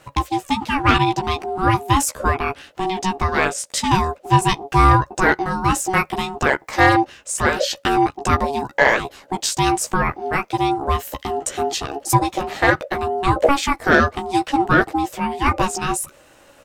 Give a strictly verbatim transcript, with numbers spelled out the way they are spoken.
If you think you're ready to make more this quarter than you did the last two, visit go.melismarketing.com slash MWI, which stands for Marketing with Intention, so we can hop on a no-pressure call and you can walk me through your business